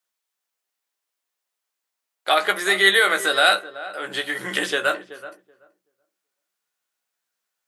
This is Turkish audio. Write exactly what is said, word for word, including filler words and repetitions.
Kanka bize geliyor mesela önceki gün geceden.